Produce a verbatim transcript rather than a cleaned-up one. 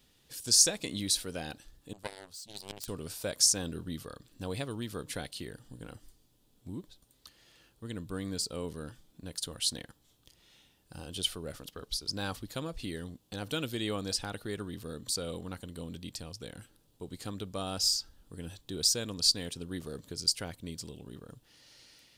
If the second use for that involves using any sort of effect, send, or reverb. Now we have a reverb track here. We're gonna, whoops, we're gonna bring this over next to our snare, uh, just for reference purposes. Now if we come up here, and I've done a video on this, how to create a reverb, so we're not gonna go into details there. But we come to bus, we're gonna do a send on the snare to the reverb because this track needs a little reverb.